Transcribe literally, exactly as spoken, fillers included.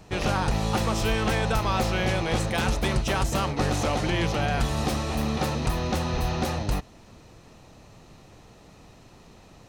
От машины до машины с каждым часом мы все ближе.